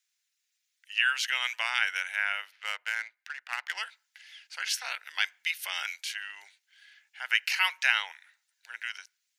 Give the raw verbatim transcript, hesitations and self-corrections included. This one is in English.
years gone by that have uh, been pretty popular. So I just thought it might be fun to have a countdown. We're going to do the